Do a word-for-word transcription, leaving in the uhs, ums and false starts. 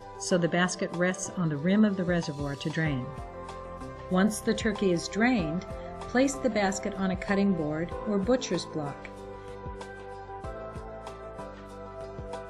so the basket rests on the rim of the reservoir to drain. Once the turkey is drained, place the basket on a cutting board or butcher's block.